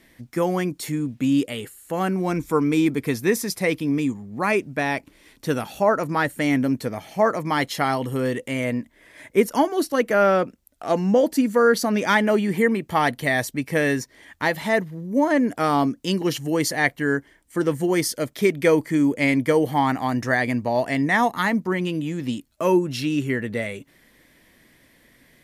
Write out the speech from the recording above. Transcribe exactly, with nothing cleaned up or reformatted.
going to be a fun one for me because this is taking me right back to the heart of my fandom, to the heart of my childhood, and it's almost like a a multiverse on the I Know You Hear Me podcast because I've had one um, English voice actor for the voice of Kid Goku and Gohan on Dragon Ball, and now I'm bringing you the O G here today.